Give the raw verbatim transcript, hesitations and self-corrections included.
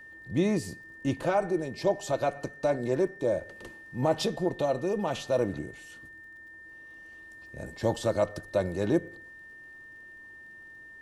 Biz Icardi'nin çok sakatlıktan gelip de maçı kurtardığı maçları biliyoruz. Yani çok sakatlıktan gelip